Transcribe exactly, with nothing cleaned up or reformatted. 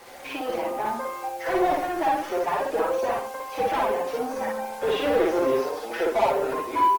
是一盏灯，看似纷繁复杂的表象，却照亮真相。为是为自己所从事暴露的领域